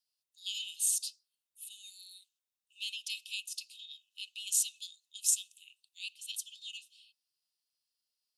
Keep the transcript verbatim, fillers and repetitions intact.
last for many decades to come and be a symbol of something, right? Because that's what a lot of